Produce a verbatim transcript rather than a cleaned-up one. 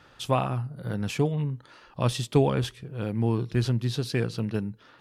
forsvare øh, nationen, også historisk, øh, mod det, som de så ser som den